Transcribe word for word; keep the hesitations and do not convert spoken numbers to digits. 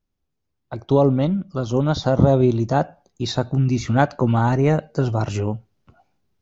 Actualment la zona s'ha rehabilitat i s'ha acondicionat com a àrea d'esbarjo.